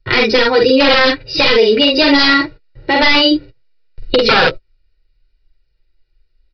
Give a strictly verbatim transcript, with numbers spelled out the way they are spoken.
按赞或订阅啦，下个影片见啦，拜拜。以上。